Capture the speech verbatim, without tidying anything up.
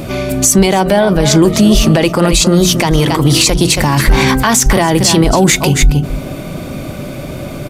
S Mirabel ve žlutých velikonočních kanírkových šatičkách a s králičími oušky.